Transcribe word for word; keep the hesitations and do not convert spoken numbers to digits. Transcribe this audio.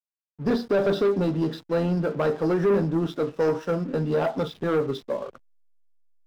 This deficit may be explained by collision-induced absorption in the atmosphere of the star.